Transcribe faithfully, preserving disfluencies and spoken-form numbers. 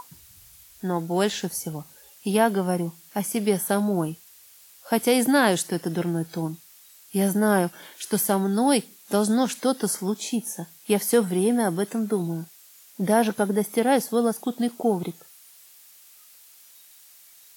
Но больше всего я говорю о себе самой. Хотя и знаю, что это дурной тон. Я знаю, что со мной должно что-то случиться. Я все время об этом думаю. Даже когда стираю свой лоскутный коврик.